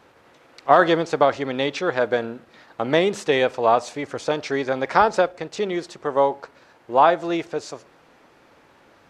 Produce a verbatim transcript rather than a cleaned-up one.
Arguments about human nature have been a mainstay of philosophy for centuries, and the concept continues to provoke lively